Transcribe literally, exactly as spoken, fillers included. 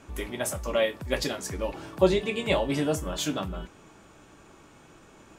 って皆さん捉えがちなんですけど、個人的にはお店出すのは手段なん